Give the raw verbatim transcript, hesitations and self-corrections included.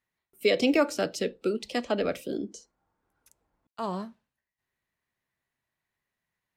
För jag tänker också att typ Bootcat hade varit fint. Ja.